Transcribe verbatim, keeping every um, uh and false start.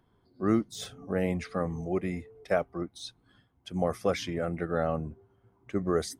Roots range from woody taproots to more fleshy underground tuberous